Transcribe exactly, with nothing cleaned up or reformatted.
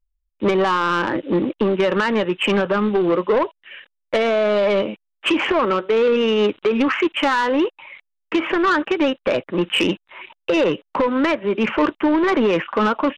nella, in Germania vicino ad Amburgo, eh, ci sono dei, degli ufficiali che sono anche dei tecnici e con mezzi di fortuna riescono a costruire